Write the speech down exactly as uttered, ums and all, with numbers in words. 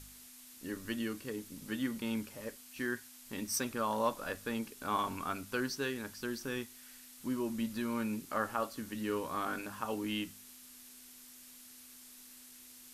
your video ca video game capture and sync it all up. I think um, on Thursday, next Thursday, we will be doing our how-to video on how we